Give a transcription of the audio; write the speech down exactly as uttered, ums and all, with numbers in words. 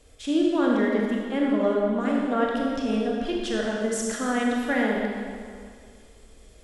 She wondered if the envelope might not contain a picture of this kind friend.